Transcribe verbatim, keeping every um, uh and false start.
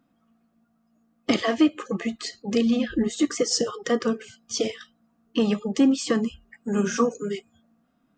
Elle avait pour but d'élire le successeur d'Adolphe Thiers, ayant démissionné le jour même.